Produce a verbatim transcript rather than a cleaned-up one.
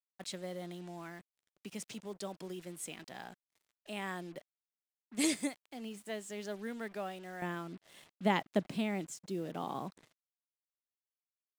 much of it anymore because people don't believe in Santa. And and he says there's a rumor going around that the parents do it all.